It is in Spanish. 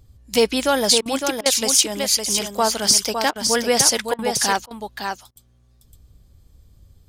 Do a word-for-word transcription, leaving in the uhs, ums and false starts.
Debido a las Debido múltiples, a las lesiones, lesiones en el cuadro azteca, vuelve a ser convocado. convocado.